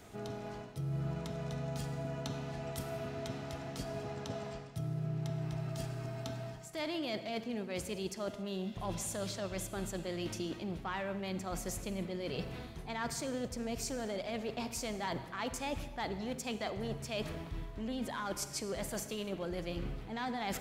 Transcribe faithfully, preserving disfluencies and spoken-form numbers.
Studying at Earth University taught me of social responsibility, environmental sustainability, and actually to make sure that every action that I take, that you take, that we take, leads out to a sustainable living. And now that I've